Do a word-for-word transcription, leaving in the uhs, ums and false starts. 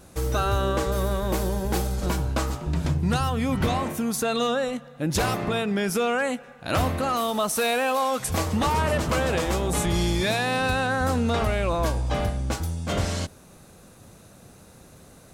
Now you've gone through Saint Louis and Joplin, Missouri, and Oklahoma City looks mighty pretty. You'll see Amarillo.